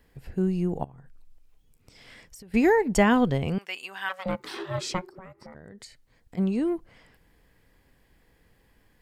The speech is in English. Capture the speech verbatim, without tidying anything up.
of who you are. So if you're doubting that you have an Akashic record and you